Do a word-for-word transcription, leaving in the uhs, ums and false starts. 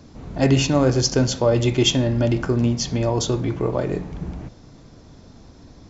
Additional assistance for education and medical needs may also be provided.